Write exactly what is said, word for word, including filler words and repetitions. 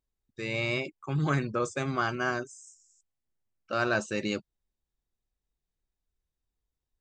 de como en dos semanas toda la serie.